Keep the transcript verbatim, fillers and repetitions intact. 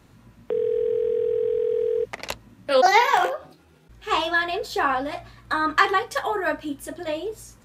Hello? Hey, my name's Charlotte. Um, I'd like to order a pizza, please.